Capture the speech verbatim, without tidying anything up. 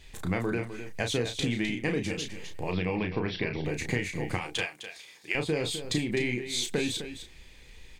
Commemorative S S T V images, pausing only for scheduled educational content. The S S T V Space